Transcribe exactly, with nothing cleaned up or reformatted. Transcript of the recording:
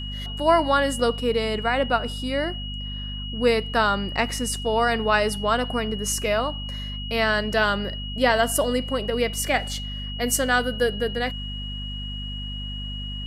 four, one is located right about here with um, x is four and y is one according to the scale. And um, yeah, that's the only point that we have to sketch. And so now the, the, the, the next